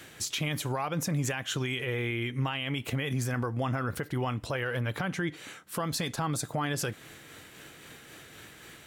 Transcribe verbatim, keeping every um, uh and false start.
It's Chance Robinson. He's actually a Miami commit. He's the number one hundred fifty-one player in the country from Saint Thomas Aquinas.